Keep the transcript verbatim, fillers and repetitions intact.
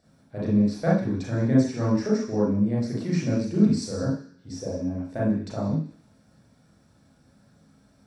I didn't expect you would turn against your own churchwarden in the execution of his duty, sir, he said in an offended tone.